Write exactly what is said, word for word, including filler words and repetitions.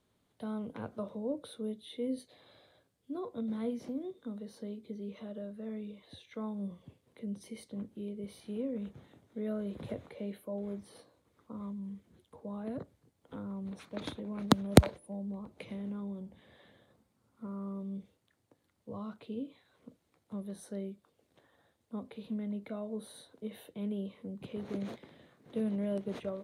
done at the Hawks, which is not amazing, obviously, because he had a very strong, consistent year this year. He really kept key forwards um, quiet, um, especially ones in level form like Curnow and um, Larkey. Obviously, not kicking many goals, if any, and keeping doing a really good job